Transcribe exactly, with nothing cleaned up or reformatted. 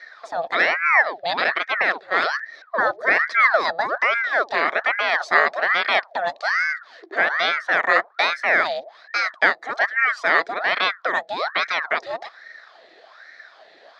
ส่งท้ายแม่นายประจำอำเภอมอบความช่วยเหลือเบื้องต้นให้แก่ระบบสาธารณตุรกีภายในสหรัฐได้สายเอกอัครราชทูตสาธารณตุรกีประจำประเทศ